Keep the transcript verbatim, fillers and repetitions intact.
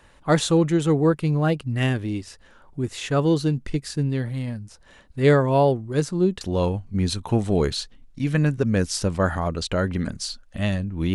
Our soldiers are working like navvies, with shovels and picks in their hands. They are all resolute, low, musical voice, even in the midst of our hottest arguments, and we